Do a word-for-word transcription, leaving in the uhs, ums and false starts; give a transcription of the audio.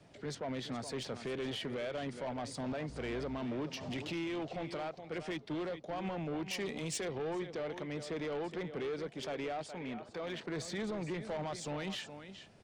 Principalmente na sexta-feira, eles tiveram a informação da empresa Mamute de que o contrato prefeitura com a Mamute encerrou e teoricamente seria outra empresa que estaria assumindo. Então eles precisam de informações